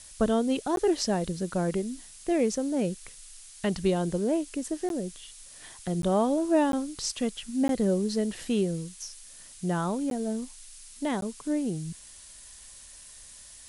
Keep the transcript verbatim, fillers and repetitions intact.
But on the other side of the garden there is a lake, and beyond the lake is a village, and all around stretch meadows and fields, now yellow, now green.